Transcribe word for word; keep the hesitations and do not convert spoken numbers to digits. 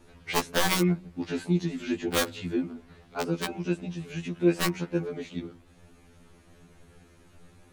Przestałem uczestniczyć w życiu prawdziwym, a zacząłem uczestniczyć w życiu, które sam przedtem wymyśliłem.